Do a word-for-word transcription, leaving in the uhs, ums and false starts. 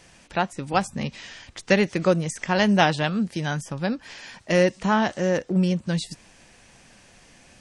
pracy własnej cztery tygodnie z kalendarzem finansowym, ta umiejętność